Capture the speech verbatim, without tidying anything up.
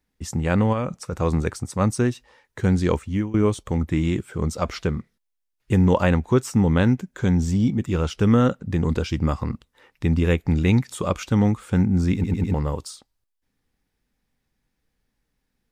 nächsten Januar zweitausendsechsundzwanzig können Sie auf jurios punkt de für uns abstimmen. In nur einem kurzen Moment können Sie mit Ihrer Stimme den Unterschied machen. Den direkten Link zur Abstimmung finden Sie in den Shownotes.